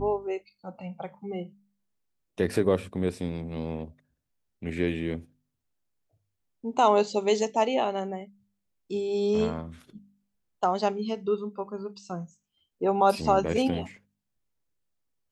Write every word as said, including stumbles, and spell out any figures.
vou ver o que eu tenho pra comer. O que é que você gosta de comer assim no, no dia a dia? Então, eu sou vegetariana, né? E Ah, então já me reduz um pouco as opções. Eu moro sim, sozinha, bastante.